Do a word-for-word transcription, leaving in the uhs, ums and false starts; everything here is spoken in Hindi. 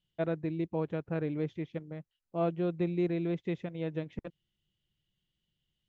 वगैरह दिल्ली पहुंचा था रेलवे स्टेशन में। और जो दिल्ली रेलवे स्टेशन या जंक्शन